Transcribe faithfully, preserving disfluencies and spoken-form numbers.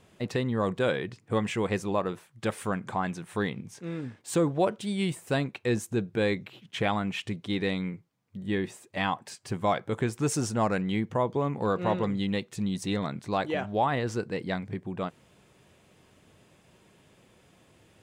eighteen-year-old dude who I'm sure has a lot of different kinds of friends. Mm. So what do you think is the big challenge to getting youth out to vote? Because this is not a new problem or a problem mm. unique to New Zealand. Like, yeah. why is it that young people don't?